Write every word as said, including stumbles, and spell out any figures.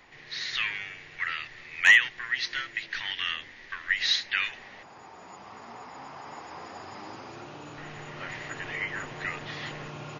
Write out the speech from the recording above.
So, would a male barista be called a baristo? I freaking hate your guts.